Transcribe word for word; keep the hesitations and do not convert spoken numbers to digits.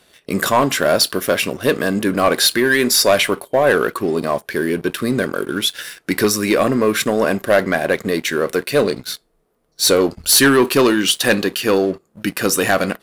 In contrast, professional hitmen do not experience slash require a cooling off period between their murders because of the unemotional and pragmatic nature of their killings. So, serial killers tend to kill because they have an